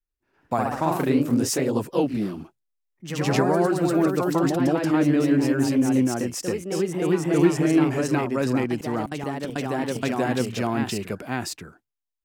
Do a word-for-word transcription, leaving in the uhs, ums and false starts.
by profiting from the sale of opium. Gerard's was one of the first multi-millionaires in the United States. His name has not resonated throughout like that of John Jacob Astor.